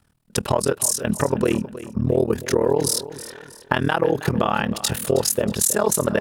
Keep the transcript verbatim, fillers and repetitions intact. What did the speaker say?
deposits and probably more withdrawals. And that all combined to force them to sell some of their